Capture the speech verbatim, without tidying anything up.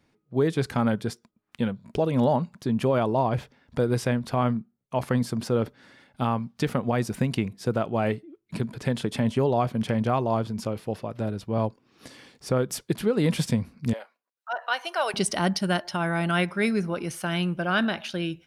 we're just kind of just, you know, plodding along to enjoy our life, but at the same time offering some sort of um, different ways of thinking. So that way it can potentially change your life and change our lives and so forth like that as well. So it's it's really interesting. Yeah. I, I think I would just add to that, Tyrone. I agree with what you're saying, but I'm actually